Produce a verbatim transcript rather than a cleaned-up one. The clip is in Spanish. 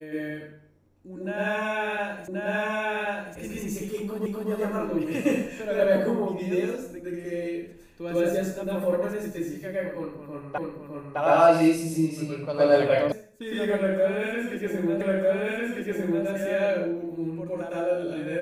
Eh, una, una, es que ni sé qué coño llamarlo, pero había como videos de que tú hacías una forma específica con, con, con, con... Ah, sí, sí, sí, sí, con, con el rector. Sí, con el rector, que según el rector, que según hacía un, un portal al